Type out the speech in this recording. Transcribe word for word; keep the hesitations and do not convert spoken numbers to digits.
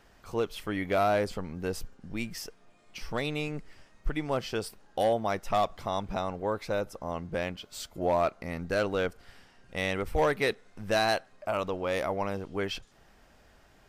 clips for you guys from this week's training. Pretty much just all my top compound work sets on bench, squat, and deadlift. And before I get that out of the way, I want to wish